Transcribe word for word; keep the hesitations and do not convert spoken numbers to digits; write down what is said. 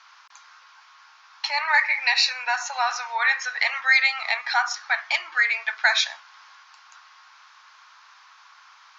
Kin recognition thus allows avoidance of inbreeding and consequent inbreeding depression.